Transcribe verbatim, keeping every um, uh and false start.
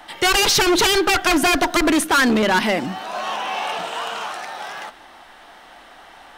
तेरे शमशान पर कब्जा तो कब्रिस्तान मेरा है।